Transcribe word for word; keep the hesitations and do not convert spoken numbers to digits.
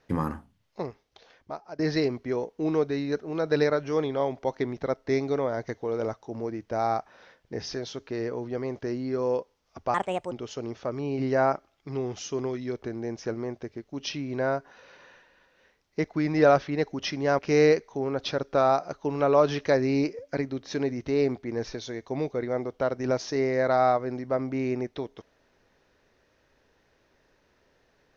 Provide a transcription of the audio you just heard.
settimana. Mm. Ma ad esempio, uno dei- una delle ragioni, no, un po' che mi trattengono è anche quello della comodità, nel senso che ovviamente io, a parte che appunto sono in famiglia, non sono io tendenzialmente che cucina e quindi alla fine cuciniamo anche con una certa, con una logica di riduzione di tempi, nel senso che comunque arrivando tardi la sera, avendo i bambini, tutto.